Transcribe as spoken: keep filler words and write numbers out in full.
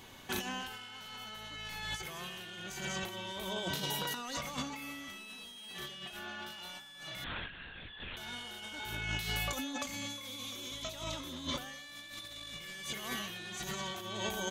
ស្រងស្រោឲ្យអស់